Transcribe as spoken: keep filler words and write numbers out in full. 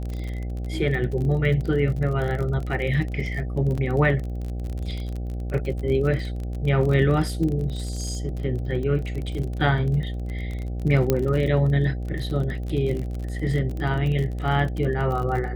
si en algún momento Dios me va a dar una pareja que sea como mi abuelo. ¿Por qué te digo eso? Mi abuelo a sus setenta y ocho, ochenta años, mi abuelo era una de las personas que él se sentaba en el patio, lavaba la